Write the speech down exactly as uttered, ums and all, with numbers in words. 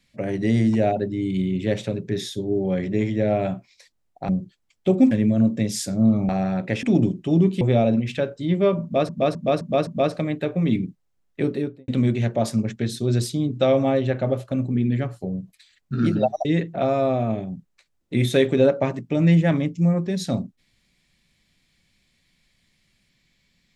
desde a área de gestão de pessoas, desde a, a tô com de manutenção, a questão, tudo, tudo que envolve a área administrativa, base, base, base, base, basicamente está comigo. Eu, eu tento meio que repassando com as pessoas assim e tal, mas já acaba ficando comigo da mesma forma. E lá, Uhum. a, isso aí cuidar da parte de planejamento e manutenção.